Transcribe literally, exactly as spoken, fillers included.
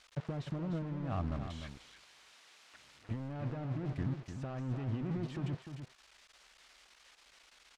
Yaklaşmanın önemini anlamış. Günlerden bir gün sahilde yeni bir çocuk çocuk